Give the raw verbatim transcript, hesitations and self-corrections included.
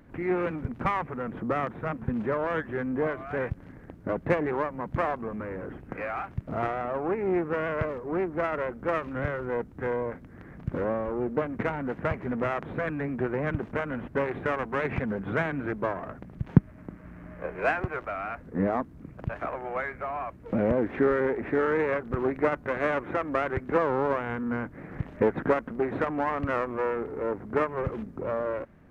feeling confidence about something, George, and just right. to uh, tell you what my problem is. Yeah. Uh, we've uh, we've got a governor that uh, uh, we've been kind of thinking about sending to the Independence Day celebration at Zanzibar. At Zanzibar? Yeah. That's a hell of a ways off. Well, sure, sure is. But we got to have somebody go, and uh, it's got to be someone of, uh, of government. Uh,